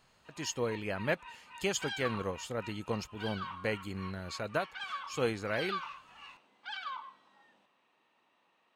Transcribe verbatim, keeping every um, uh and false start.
στο Ελιαμέπ και στο Κέντρο Στρατηγικών Σπουδών Μπέγκιν Σαντάτ στο Ισραήλ.